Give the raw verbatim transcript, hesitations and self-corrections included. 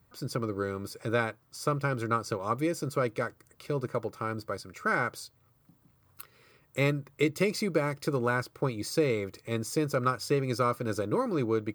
in some of the rooms that sometimes are not so obvious. And so I got killed a couple times by some traps. And it takes you back to the last point you saved. And since I'm not saving as often as I normally would